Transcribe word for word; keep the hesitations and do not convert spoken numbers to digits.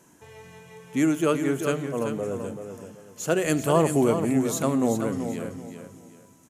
دیروز یاد گرفتم الان بلدم سر امتحان خوبه بنویسم نمره میگیرم